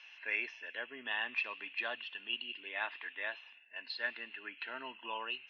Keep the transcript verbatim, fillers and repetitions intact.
faith that every man shall be judged immediately after death and sent into eternal glory,